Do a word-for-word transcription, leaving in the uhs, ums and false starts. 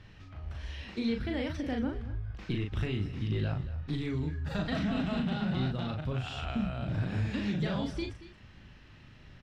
Il est prêt d'ailleurs cet album ? Il est prêt, il est là. Il est où ? Il est dans ma poche. Il y a onze titres ?